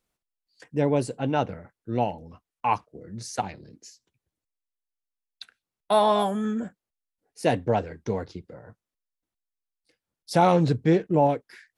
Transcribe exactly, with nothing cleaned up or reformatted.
There was another long, awkward silence. Um, said Brother Doorkeeper. Sounds a bit like